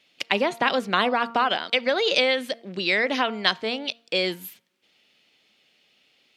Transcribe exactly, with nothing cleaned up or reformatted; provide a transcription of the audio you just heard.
I guess that was my rock bottom. It really is weird how nothing is